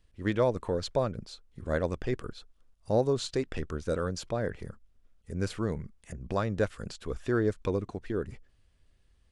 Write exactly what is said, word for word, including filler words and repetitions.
You read all the correspondence. You write all the papers. All those state papers that are inspired here, in this room, in blind deference to a theory of political purity.